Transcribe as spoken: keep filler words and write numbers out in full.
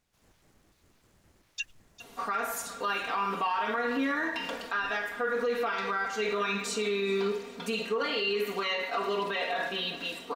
crust like on the bottom right here, uh, that's perfectly fine. We're actually going to deglaze with a little bit of the beef broth.